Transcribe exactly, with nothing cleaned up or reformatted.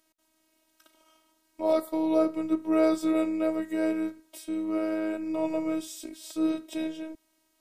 Michael opened a browser and navigated to an anonymous search engine.